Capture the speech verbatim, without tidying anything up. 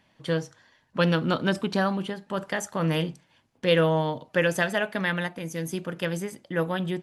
muchos, bueno, no, no he escuchado muchos podcasts con él, pero, pero ¿sabes algo que me llama la atención? Sí, porque a veces luego en YouTube